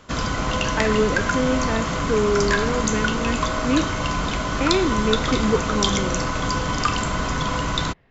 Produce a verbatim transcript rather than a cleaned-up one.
I will actually have to, you know, memorize script and make it look normal.